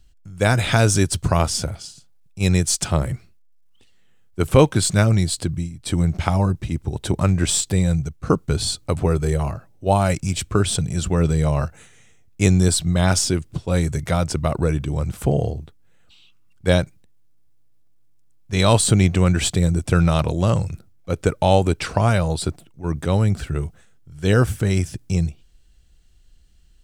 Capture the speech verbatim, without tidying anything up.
that has its process in its time. The focus now needs to be to empower people to understand the purpose of where they are, why each person is where they are in this massive play that God's about ready to unfold. That they also need to understand that they're not alone, but that all the trials that we're going through, their faith in